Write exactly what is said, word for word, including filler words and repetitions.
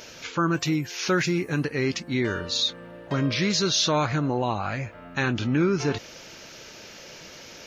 infirmity thirty and eight years. When Jesus saw him lie, and knew that